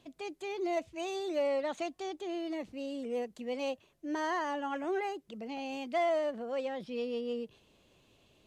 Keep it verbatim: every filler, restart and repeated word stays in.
C'était une fille, alors c'était une fille qui venait mal en longue, qui venait de voyager.